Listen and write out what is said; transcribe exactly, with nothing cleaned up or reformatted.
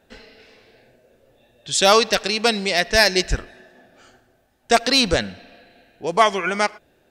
تساوي تقريبا مئتا لتر تقريبا. وبعض العلماء